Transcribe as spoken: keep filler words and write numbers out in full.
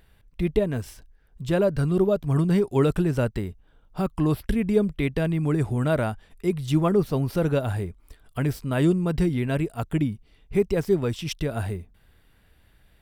Tetanus, ज्याला धनुर्वात म्हणूनही ओळखले जाते, हा क्लोस्ट्रीडियम टेटानीमुळे होणारा एक जिवाणू संसर्ग आहे आणि स्नायूंमध्ये येणारी आकडी हे त्याचे वैशिष्ट्य आहे.